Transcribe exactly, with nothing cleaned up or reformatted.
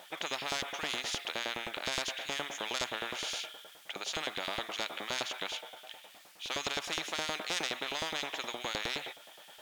went to the high priest and asked him for letters to the synagogues at Damascus, so that if he found any belonging to the way,